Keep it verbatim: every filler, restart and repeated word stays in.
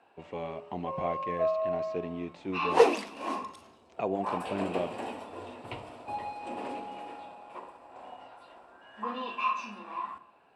of, uh, on my podcast, and I said in year two that I won't complain about it.